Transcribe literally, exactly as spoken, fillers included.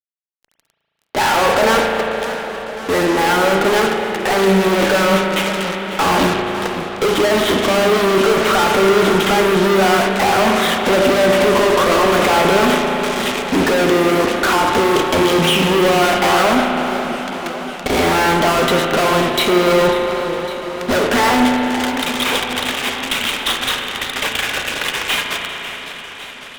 open up, then that open up, and then you go, um, if you have Safari, you go properly, you can find the U R L, but if you have Google Chrome like I do, you go to copy image U R L, and I'll just go into Notepad.